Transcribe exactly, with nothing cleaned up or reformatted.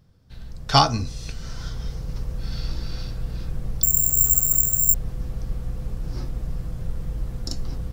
Cotton.